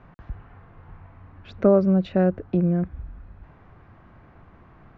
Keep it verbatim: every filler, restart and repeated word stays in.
что означает имя